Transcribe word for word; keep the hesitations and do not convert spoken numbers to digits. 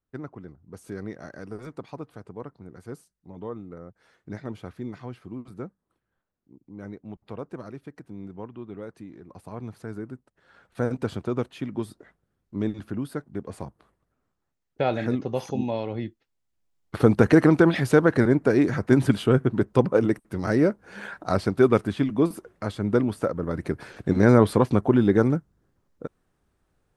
كنا كلنا، بس يعني لازم تبقى حاطط في اعتبارك من الاساس موضوع ال- ان احنا مش عارفين نحوش فلوس ده. يعني مترتب عليه فكره ان برضو دلوقتي الاسعار نفسها زادت، فانت عشان تقدر تشيل جزء من فلوسك بيبقى صعب. فعلا حلو. التضخم رهيب. فانت كده كده بتعمل حسابك ان انت ايه هتنزل شويه بالطبقه الاجتماعيه عشان تقدر تشيل جزء، عشان ده المستقبل بعد كده. لان احنا لو صرفنا كل اللي جالنا